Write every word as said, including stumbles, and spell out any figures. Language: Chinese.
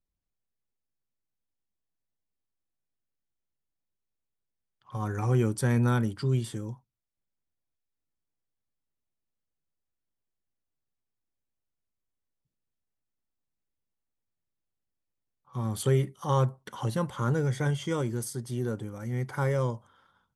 啊，然后有在那里住一宿。啊，所以啊，好像爬那个山需要一个司机的，对吧？因为他要